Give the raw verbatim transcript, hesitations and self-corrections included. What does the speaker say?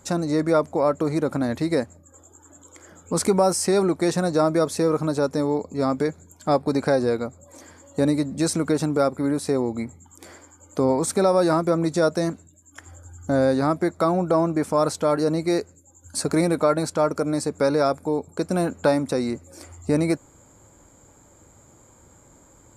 Location ये भी आपको ऑटो ही रखना है, ठीक है। उसके बाद सेव लोकेशन है, जहाँ भी आप सेव रखना चाहते हैं वो यहाँ पे आपको दिखाया जाएगा, यानी कि जिस लोकेशन पे आपकी वीडियो सेव होगी। तो उसके अलावा यहाँ पे हम नीचे आते हैं, यहाँ पे काउंट डाउन बिफोर स्टार्ट, यानी कि स्क्रीन रिकॉर्डिंग स्टार्ट करने से पहले आपको कितने टाइम चाहिए, यानी कि